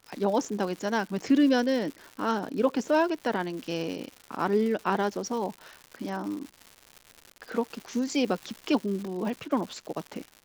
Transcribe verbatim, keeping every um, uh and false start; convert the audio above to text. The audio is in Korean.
영어 쓴다고 했잖아. 그러면 들으면은 아, 이렇게 써야겠다라는 게 알, 알아져서 그냥 그렇게 굳이 막 깊게 공부할 필요는 없을 것 같아.